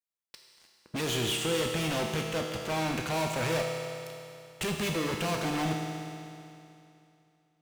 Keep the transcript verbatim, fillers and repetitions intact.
Missus Freya Pino picked up the phone to call for help. Two people were talking on